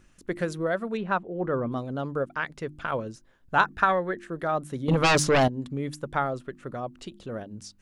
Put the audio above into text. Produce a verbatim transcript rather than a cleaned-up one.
It's because wherever we have order among a number of active powers, that power which regards the universal end moves the powers which regard particular ends.